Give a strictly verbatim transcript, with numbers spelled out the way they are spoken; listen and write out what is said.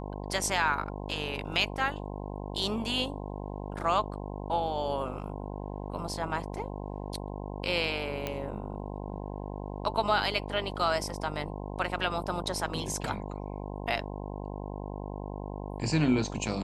ya sea eh, metal, indie, rock o... ¿cómo se llama este? Eh, o como electrónico a veces también. Por ejemplo, me gusta mucho Samilska. Eh. Ese no lo he escuchado.